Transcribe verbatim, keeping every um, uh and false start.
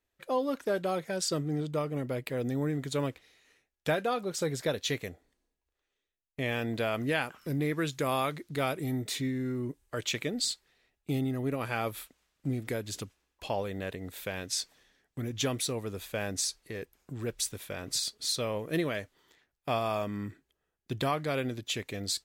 oh, look, that dog has something. There's a dog in our backyard. And they weren't even concerned. I'm like, that dog looks like it's got a chicken. And, um, yeah, a neighbor's dog got into our chickens. And, you know, we don't have, we've got just a poly netting fence. When it jumps over the fence, it rips the fence. So anyway, um, the dog got into the chickens,